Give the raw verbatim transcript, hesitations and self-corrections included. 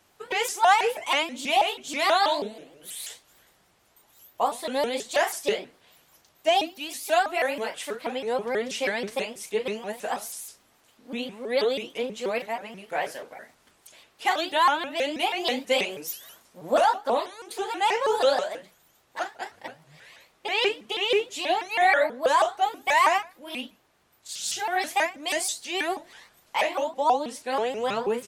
Best Life and Jay Jones, also known as Justin. Thank you so very much for coming over and sharing Thanksgiving with us. We really enjoyed having you guys over. Kelly Donovan, Million Things, welcome to the neighborhood. Big D Junior, welcome back. We sure as heck missed you. I hope all is going well with